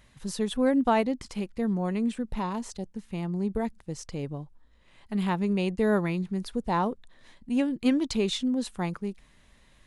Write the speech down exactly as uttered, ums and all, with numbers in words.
Officers were invited to take their morning's repast at the family breakfast table, and having made their arrangements without, the invitation was frankly